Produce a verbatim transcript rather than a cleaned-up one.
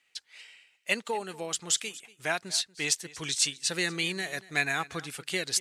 Angående vores måske verdens bedste politi, så vil jeg mene, at man er på de forkerte